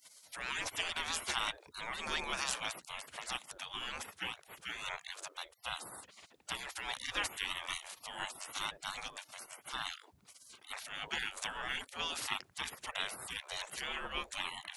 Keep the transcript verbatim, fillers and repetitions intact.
From one side of his head, and mingling with his whiskers, projected the long, straight spine of the big vest, and from the other side of his forest head dangled the fish's tail. And from above, the remarkable effect this produced the interior glare of